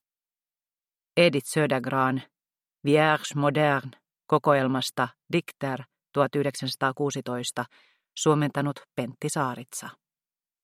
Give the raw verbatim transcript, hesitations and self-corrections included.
Edith Södergran, Vierge moderne, kokoelmasta Dikter tuhatyhdeksänsataakuusitoista, suomentanut Pentti Saaritsa.